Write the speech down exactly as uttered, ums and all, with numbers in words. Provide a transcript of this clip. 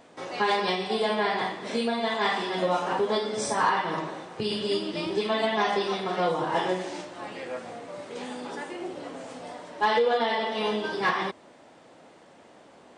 Kanya, hindi, lang na, hindi man lang natin nagawa. Katulad sa ano, P D P, hindi man lang natin yung magawa. Ano, bali wala lang yung inaano.